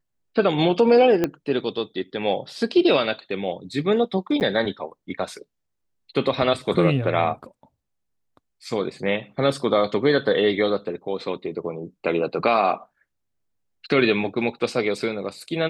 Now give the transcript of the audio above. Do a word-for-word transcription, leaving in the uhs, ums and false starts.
ただ求められてることって言っても、好きではなくても自分の得意な何かを活かす。人と話すことだ得意ったら、な何か。そうですね。話すことが得意だったら営業だったり交渉っていうところに行ったりだとか、一人で黙々と作業するのが好きな